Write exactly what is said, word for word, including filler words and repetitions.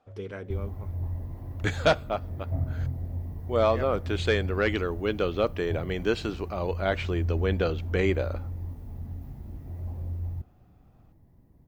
update I do. Well, yeah. No, just saying the regular Windows update. I mean, this is uh, actually the Windows beta.